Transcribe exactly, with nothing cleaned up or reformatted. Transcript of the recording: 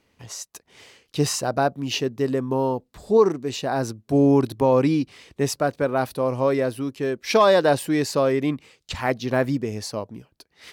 است که سبب میشه دل ما پر بشه از بردباری نسبت به رفتارهای از او که شاید از سوی سایرین کجروی به حساب میاد.